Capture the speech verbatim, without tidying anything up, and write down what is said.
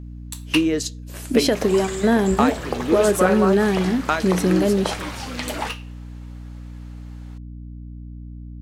bishatu bya munana kubabaza munana nizinganisha